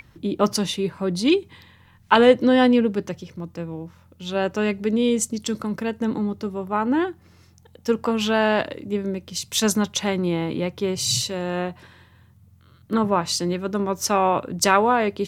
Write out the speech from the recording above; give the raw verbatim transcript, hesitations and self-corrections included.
i o coś jej chodzi, ale no ja nie lubię takich motywów, że to jakby nie jest niczym konkretnym umotywowane, tylko że, nie wiem, jakieś przeznaczenie, jakieś, no właśnie, nie wiadomo co działa, jakieś